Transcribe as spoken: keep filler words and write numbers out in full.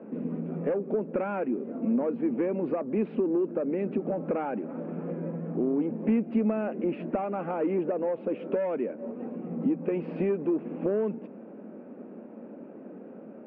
É o contrário, nós vivemos absolutamente o contrário. O impeachment está na raiz da nossa história e tem sido fonte